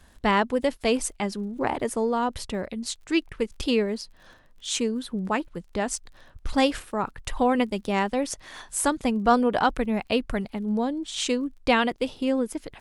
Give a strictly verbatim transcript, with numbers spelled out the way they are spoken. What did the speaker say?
Bab with a face as red as a lobster and streaked with tears, shoes white with dust, play frock torn at the gathers, something bundled up in her apron, and one shoe down at the heel as if it